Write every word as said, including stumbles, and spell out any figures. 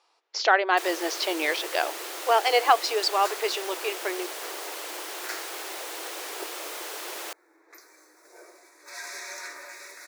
starting my business ten years ago. Well, and it helps you as well because you're looking for new...